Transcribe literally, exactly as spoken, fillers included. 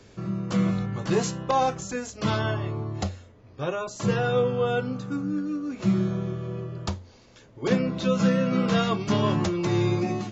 Well, this box is mine, but I'll sell one to you. Winter's in the morning.